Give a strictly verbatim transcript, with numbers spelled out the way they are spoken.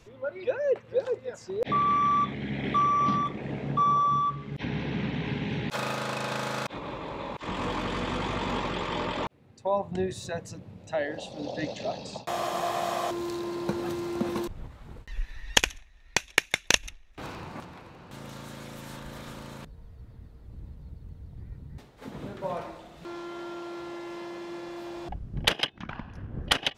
Good, good. Good to see you. twelve new sets of tires for the big trucks. Body.